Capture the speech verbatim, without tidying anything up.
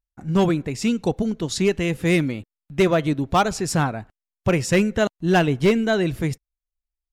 noventa y cinco punto siete F M de Valledupar, Cesar, presenta la leyenda del festival.